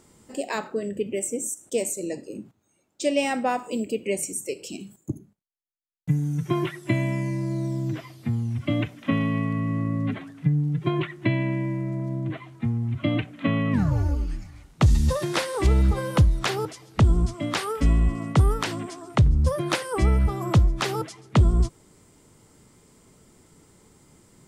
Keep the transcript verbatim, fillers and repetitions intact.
कि आपको इनकी ड्रेसेस कैसे लगे। चलें अब आप इनकी ड्रेसेस देखें।